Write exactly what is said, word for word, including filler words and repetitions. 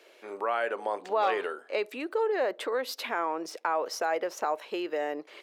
and ride a month well, later. If you go to tourist towns outside of South Haven,